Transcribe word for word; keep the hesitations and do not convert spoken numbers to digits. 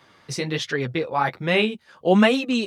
this industry a bit like me, or maybe